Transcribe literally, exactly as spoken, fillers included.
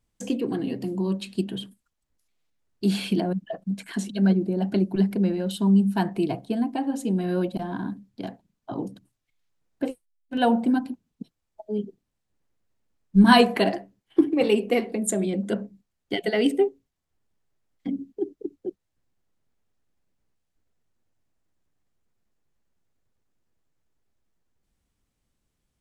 Es que yo, bueno, yo tengo chiquitos y la verdad, casi la mayoría de las películas que me veo son infantiles. Aquí en la casa sí me veo ya, ya adulto. Pero la última que... Minecraft, me leíste el pensamiento. ¿Ya te la viste?